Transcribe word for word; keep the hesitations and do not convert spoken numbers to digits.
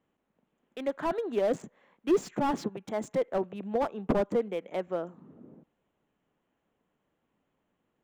In the coming years, this trust will be tested and will be more important than ever.